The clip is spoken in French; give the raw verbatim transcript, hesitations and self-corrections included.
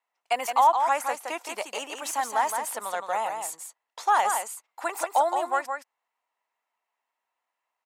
And is all priced at fifty to eighty percent less than similar brands. Plus, Quince only works